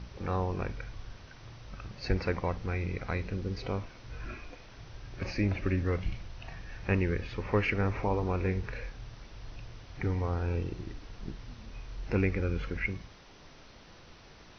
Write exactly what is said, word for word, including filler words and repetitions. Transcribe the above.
now, like since I got my items and stuff, it seems pretty good. Anyway, so first you're gonna follow my link to my the link in the description.